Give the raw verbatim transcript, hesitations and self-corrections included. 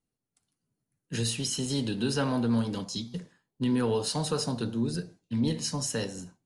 Je suis saisi de deux amendements identiques, numéros cent soixante-douze et mille cent seize.